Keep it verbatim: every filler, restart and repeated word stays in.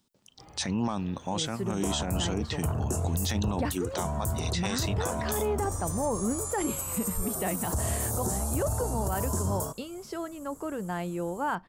請問我想去上水屯門管清路，要搭乜嘢車先去到？カレーだったもううんざりみたいな。こう良くも悪くも印象に残る内容は